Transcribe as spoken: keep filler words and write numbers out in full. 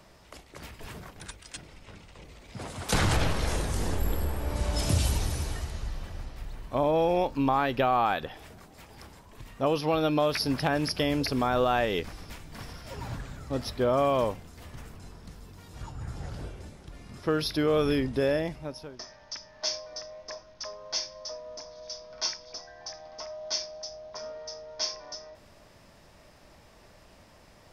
Oh my god. That was one of the most intense games of my life. Let's go. First duo of the day. That's how.